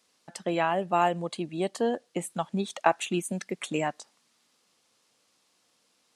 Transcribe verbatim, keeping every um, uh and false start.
Materialwahl motivierte, ist noch nicht abschließend geklärt.